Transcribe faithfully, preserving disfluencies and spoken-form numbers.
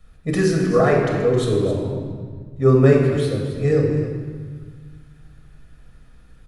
It isn't right to go so long. You'll make yourself ill.